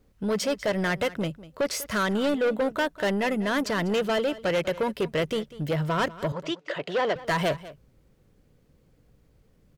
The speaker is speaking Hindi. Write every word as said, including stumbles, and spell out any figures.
मुझे कर्नाटक में कुछ स्थानीय लोगों का कन्नड़ ना जानने वाले पर्यटकों के प्रति व्यवहार बहुत ही घटिया लगता है।